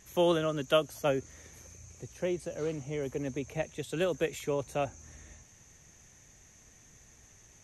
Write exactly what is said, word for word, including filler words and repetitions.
falling on the dogs, so the trees that are in here are going to be kept just a little bit shorter.